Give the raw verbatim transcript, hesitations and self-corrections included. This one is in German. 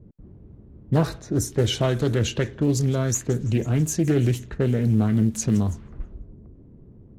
Nachts ist der Schalter der Steckdosenleiste die einzige Lichtquelle in meinem Zimmer.